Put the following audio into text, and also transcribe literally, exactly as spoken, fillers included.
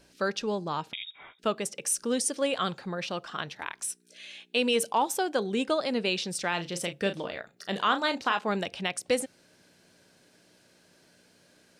virtual law firm focused exclusively on commercial contracts. Amy is also the legal innovation strategist at Good Lawyer, an online platform that connects business